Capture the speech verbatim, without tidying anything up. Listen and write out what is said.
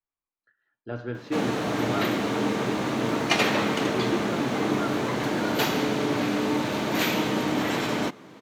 Las versiones automáticas se publican en forma de